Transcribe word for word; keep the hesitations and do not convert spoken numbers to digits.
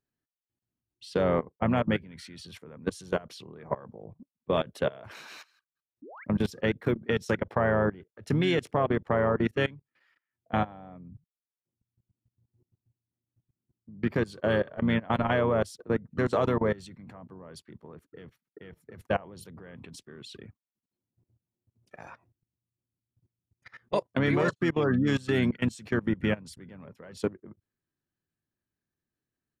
So I'm not making excuses for them. This is absolutely horrible, but uh, I'm just, it could, it's like a priority. To me, it's probably a priority thing. Um, because I, I mean, on iOS, like there's other ways you can compromise people if, if, if, if that was the grand conspiracy. Yeah. Well, I mean, most people are using insecure V P Ns to begin with, right? So